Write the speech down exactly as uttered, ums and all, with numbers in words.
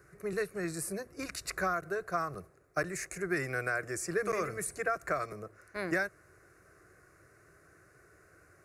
Millet Meclisi'nin ilk çıkardığı kanun. Ali Şükrü Bey'in önergesiyle Veli Müskirat Kanunu. Hı. Yani